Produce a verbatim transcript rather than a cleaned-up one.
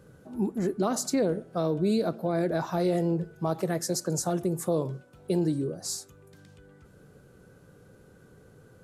Last year, uh, we acquired a high-end market access consulting firm in the U S.